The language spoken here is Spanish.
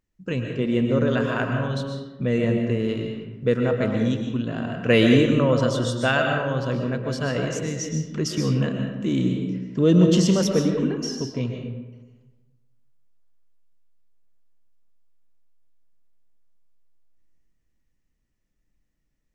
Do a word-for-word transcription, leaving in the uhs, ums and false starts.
Siempre queriendo relajarnos mediante ver una película, reírnos, asustarnos, alguna cosa de esa, es impresionante. ¿Tú ves muchísimas películas o qué?